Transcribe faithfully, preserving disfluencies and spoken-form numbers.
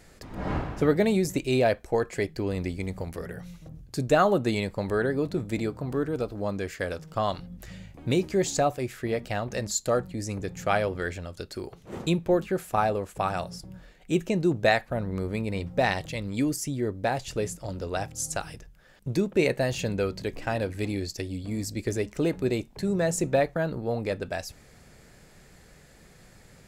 So we're going to use the A I portrait tool in the Uniconverter. To download the Uniconverter, go to video converter dot wondershare dot com. Make yourself a free account and start using the trial version of the tool. Import your file or files. It can do background removing in a batch and you'll see your batch list on the left side. Do pay attention though to the kind of videos that you use because a clip with a too messy background won't get the best.